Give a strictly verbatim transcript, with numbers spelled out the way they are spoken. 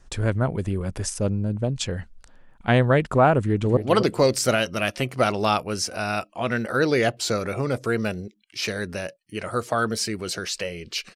to have met with you at this sudden adventure. I am right glad of your delivery. One of the quotes that I that I think about a lot was uh, on an early episode, Ahuna Freeman shared that, you know, her pharmacy was her stage.